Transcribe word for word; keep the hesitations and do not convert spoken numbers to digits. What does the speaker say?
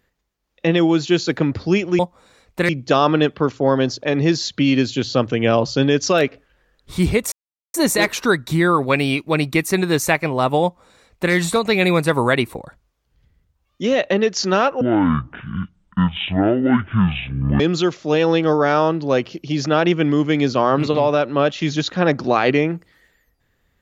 and it was just a completely dominant performance, and his speed is just something else. And it's like he hits this extra gear when he when he gets into the second level that I just don't think anyone's ever ready for. Yeah, and it's not like it's not like his limbs are flailing around, like he's not even moving his arms mm-hmm. all that much. He's just kind of gliding.